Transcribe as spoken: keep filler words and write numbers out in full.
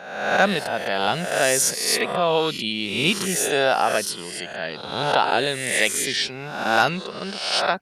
Damit hat der Landkreis Zwickau die niedrigste Arbeitslosigkeit unter allen sächsischen Land- und Stadtteilen.